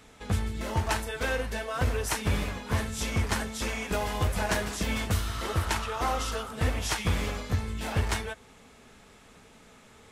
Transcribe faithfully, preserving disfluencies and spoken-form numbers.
عاشق نمیشی